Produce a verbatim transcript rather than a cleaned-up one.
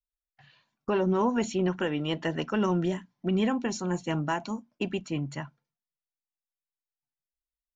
Con los nuevos vecinos provenientes de Colombia, vinieron personas de Ambato y Pichincha.